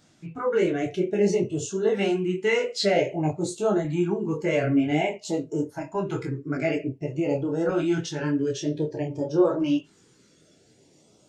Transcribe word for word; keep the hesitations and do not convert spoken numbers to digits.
Il problema è che per esempio sulle vendite c'è una questione di lungo termine, cioè, eh, fai conto che magari per dire dove ero io c'erano duecentotrenta giorni